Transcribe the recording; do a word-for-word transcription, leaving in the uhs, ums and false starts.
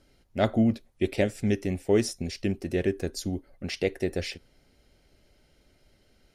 Na gut, wir kämpfen mit den Fäusten, stimmte der Ritter zu und steckte das Schwert